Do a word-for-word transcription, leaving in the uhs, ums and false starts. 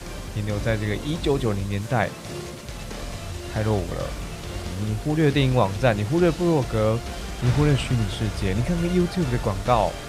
停留在这个一九九零年代，太落伍了。你忽略电影网站，你忽略部落格，你忽略虚拟世界，你看看 YouTube 的广告，